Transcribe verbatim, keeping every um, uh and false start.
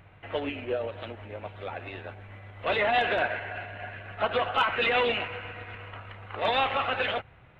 قوية وسنبني مصر العزيزة. ولهذا قد وقعت اليوم ووافقت الحكومة